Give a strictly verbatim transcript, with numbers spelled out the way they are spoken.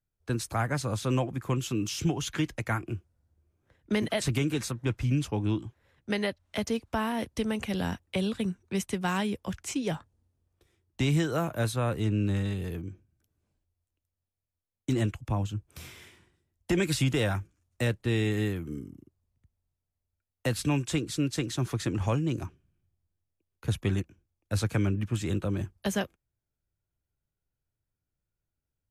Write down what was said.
den strækker sig, og så når vi kun sådan små skridt ad gangen. Men at, til gengæld så bliver pinen trukket ud. Men er, er det ikke bare det, man kalder aldring, hvis det varer i årtier? Det hedder altså en, øh, en andropause. Det man kan sige, det er, at, øh, at sådan nogle ting, sådan ting som for eksempel holdninger, kan spille ind. Altså kan man lige pludselig ændre med. Altså